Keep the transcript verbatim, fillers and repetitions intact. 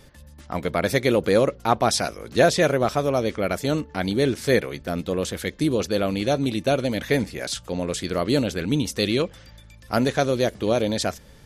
Aunque parece que lo peor ha pasado. Ya se ha rebajado la declaración a nivel cero y tanto los efectivos de la Unidad Militar de Emergencias como los hidroaviones del Ministerio han dejado de actuar en esa zona.